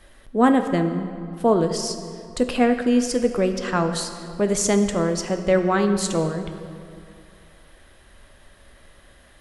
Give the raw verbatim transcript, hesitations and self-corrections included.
One of them, Pholus, took Heracles to the great house where the centaurs had their wine stored.